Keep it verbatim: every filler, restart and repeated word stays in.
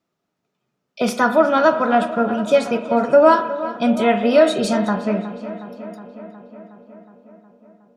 Está formada por las provincias de Córdoba, Entre Ríos y Santa Fe.